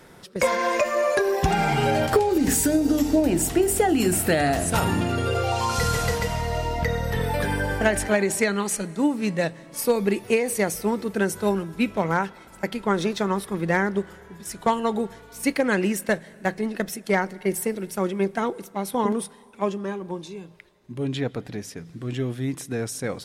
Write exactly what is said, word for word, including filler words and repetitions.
Conversando com especialista. Saúde. Para esclarecer a nossa dúvida sobre esse assunto, o transtorno bipolar, está aqui com a gente é o nosso convidado, o psicólogo, psicanalista da Clínica Psiquiátrica e Centro de Saúde Mental, Espaço Onlus, Cláudio Mello. Bom dia. Bom dia, Patrícia. Bom dia, ouvintes da Excelsior.